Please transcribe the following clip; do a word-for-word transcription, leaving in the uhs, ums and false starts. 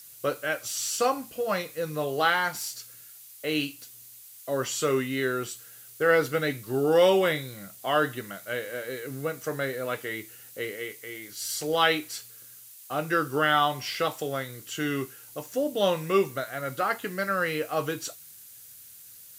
But at some point in the last eight or so years, there has been a growing argument. It went from a like a a, a, a slight underground shuffling to a full-blown movement and a documentary of its